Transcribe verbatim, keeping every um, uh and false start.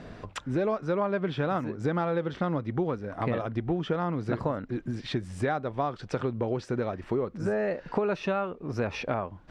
זה לא, זה לא הלבל שלנו, זה, זה מעל הלבל שלנו, הדיבור הזה, כן. אבל הדיבור שלנו זה, נכון. שזה הדבר שצריך להיות בראש סדר העדיפויות. זה, כל השאר זה השאר.